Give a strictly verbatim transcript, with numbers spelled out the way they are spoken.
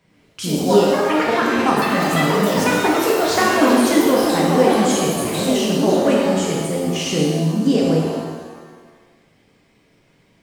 纸业，它在业上，对于制作团队的选材的时候，为何选择以水泥业为